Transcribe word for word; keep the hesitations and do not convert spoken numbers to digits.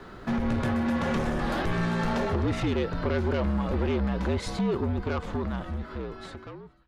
В эфире программа «Время гостей», у микрофона Михаил Соколов.